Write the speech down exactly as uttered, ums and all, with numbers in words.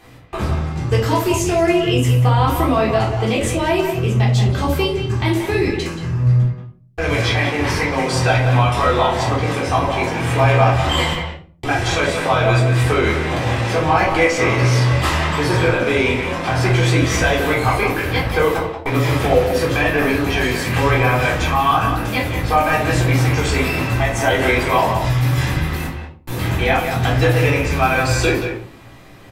The coffee story is far from over. The next wave is matching coffee and food. We're changing the single stack micro lots, looking for some kids in flavour. Match those flavours with food. So my guess is this is going to be a citrusy, savoury coffee. Yep. So we're looking for some mandarin juice, oregano, thyme. Yep. So I imagine this will be citrusy and savoury as well. Yeah, I'm definitely getting tomato soup.